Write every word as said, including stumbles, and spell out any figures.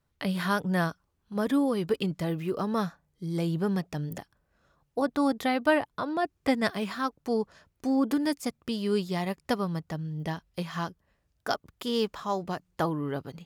ꯑꯩꯍꯥꯛꯅ ꯃꯔꯨꯑꯣꯏꯕ ꯏꯟꯇꯔꯚ꯭ꯌꯨ ꯑꯃ ꯂꯩꯕ ꯃꯇꯝꯗ ꯑꯣꯇꯣ ꯗ꯭ꯔꯥꯏꯕꯔ ꯑꯃꯠꯇꯅ ꯑꯩꯍꯥꯛꯄꯨ ꯄꯨꯗꯨꯅ ꯆꯠꯄꯤꯌꯨ ꯌꯥꯔꯛꯇꯕ ꯃꯇꯝꯗ ꯑꯩꯍꯥꯛ ꯀꯞꯀꯦ ꯐꯥꯎꯕ ꯇꯧꯔꯨꯔꯕꯅꯤ ꯫